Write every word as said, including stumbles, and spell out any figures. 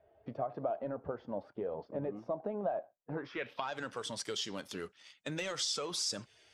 She talked about interpersonal skills, and mm-hmm. it's something that her, she had five interpersonal skills she went through, and they are so simple.